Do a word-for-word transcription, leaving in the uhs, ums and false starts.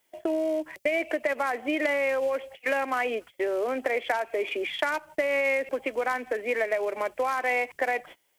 De câteva zile oscilăm aici, între șase și șapte, cu siguranță zilele următoare cred